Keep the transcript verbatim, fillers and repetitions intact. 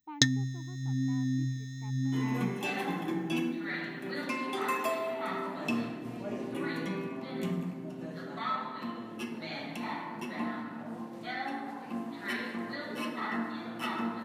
ପାଞ୍ଚଶହ ସତାଅଶୀ ଖ୍ରୀଷ୍ଟାବ୍ଦ